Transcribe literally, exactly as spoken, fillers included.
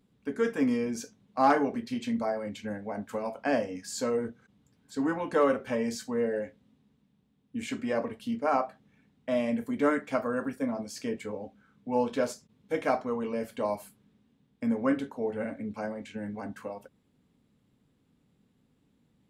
The good thing is I will be teaching Bioengineering one twelve A, so, so we will go at a pace where you should be able to keep up, and if we don't cover everything on the schedule, we'll just pick up where we left off in the winter quarter in Bioengineering one twelve.